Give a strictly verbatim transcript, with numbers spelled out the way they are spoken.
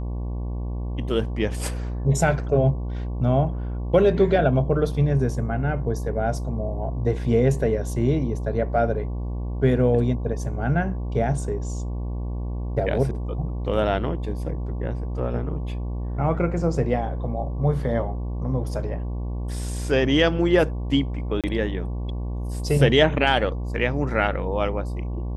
Y tú despiertas. Exacto, ¿no? Ponle tú que a lo mejor los fines de semana pues te vas como de fiesta y así y estaría padre, pero ¿y entre semana qué haces? Te ¿Qué haces aburres, to- ¿no? toda la noche? Exacto, ¿qué haces toda la noche? No, creo que eso sería como muy feo, no me gustaría. Sería muy atípico, diría yo. Sí, Serías raro, serías un raro o algo así.